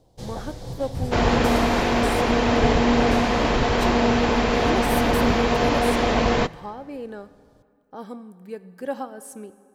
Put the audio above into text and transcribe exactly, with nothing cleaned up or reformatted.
महत्त्वपूर्णस्य भावेन अहं व्यग्रः अस्मि।